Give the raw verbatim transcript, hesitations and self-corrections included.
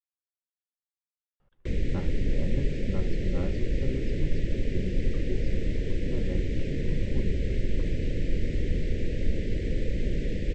Nach dem Ende des Nationalsozialismus beginnen die großen Begründer ländlichen und Unikrieg.